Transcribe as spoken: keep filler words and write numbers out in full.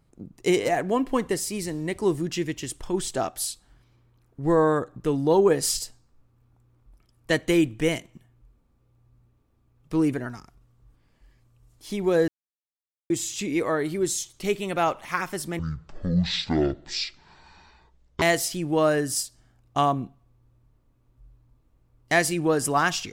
it, at one point this season, Nikola Vucevic's post-ups were the lowest that they'd been. Believe it or not. He was, he was or he was taking about half as many post-ups as he was um as he was last year.